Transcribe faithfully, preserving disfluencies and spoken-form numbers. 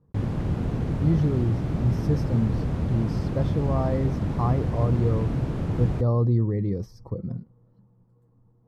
Usually, these systems use specialized high audio fidelity radio equipment.